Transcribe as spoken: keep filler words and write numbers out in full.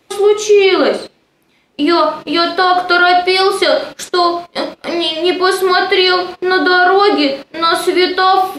случилось? Я, я так торопился, что не, не посмотрел на дороге, на светофор.